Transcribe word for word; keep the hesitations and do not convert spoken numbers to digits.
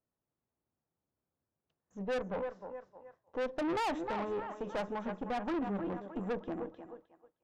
Sberbox, ты понимаешь, что мы сейчас можем тебя выдернуть и выкинуть?